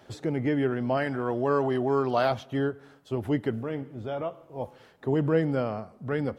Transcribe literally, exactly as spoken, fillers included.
Just going to give you a reminder of where we were last year. So if we could bring, is that up? Oh, can we bring the bring the